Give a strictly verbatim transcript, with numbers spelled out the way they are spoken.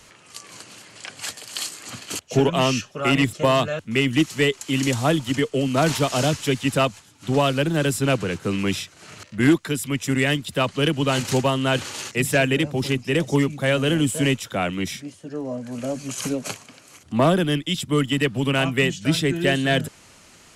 Kur'an, elifba, mevlid ve ilmihal gibi onlarca Arapça kitap duvarların arasına bırakılmış. Büyük kısmı çürüyen kitapları bulan çobanlar eserleri poşetlere koyup kayaların üstüne çıkarmış. Bir sürü var burada, bir sürü. Mağaranın iç bölgede bulunan ve dış etkenler